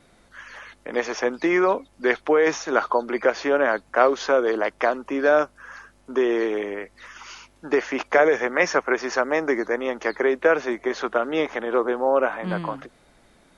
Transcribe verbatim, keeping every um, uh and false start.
en ese sentido. Después las complicaciones a causa de la cantidad de, de fiscales de mesa precisamente que tenían que acreditarse, y que eso también generó demoras en mm. la constitución